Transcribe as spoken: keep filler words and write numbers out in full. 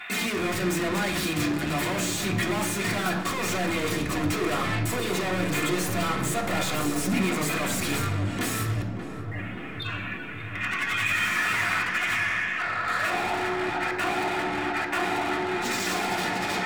Rodem z Jamajki, nowości, klasyka, korzenie i kultura. Poniedziałek dwudziesta. Zapraszam, Zbigniew Ostrowski.